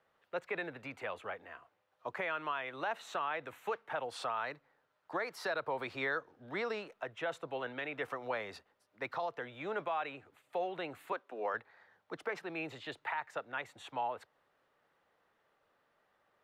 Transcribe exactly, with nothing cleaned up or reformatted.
Let's get into the details right now. Okay, on my left side, the foot pedal side, great setup over here, really adjustable in many different ways. They call it their unibody folding footboard, which basically means it just packs up nice and small. It's